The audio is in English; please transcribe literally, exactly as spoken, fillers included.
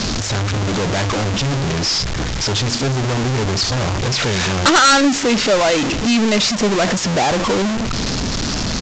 it's time for me to go back on campus. So she's physically going to be here this fall. That's pretty good. I honestly feel like even if she took like a sabbatical,